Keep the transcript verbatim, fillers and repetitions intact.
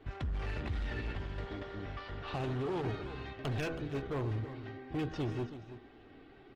Hallo und herzlich willkommen hier zu